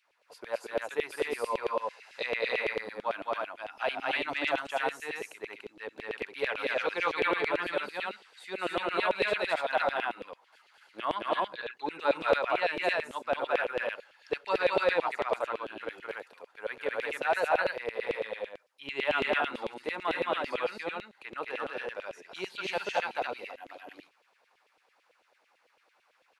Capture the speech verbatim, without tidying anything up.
se hace precio, eh, bueno, bueno, hay menos, menos chances de que, de que, de, de que pierda. Yo creo que una inversión, si uno no pierde, ya va ganando, ¿no? ¿no? El punto de partida es no perder. Después vemos qué pasa con el resto, pero hay que empezar eh, ideando un tema de inversión que no te dé pérdida. Y eso ya está bien para mí.